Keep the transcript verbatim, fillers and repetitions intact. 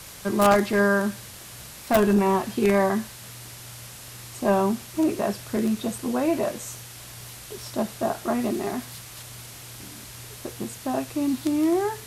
larger photo mat here. So I think that's pretty just the way it is. Just stuff that right in there. Put this back in here.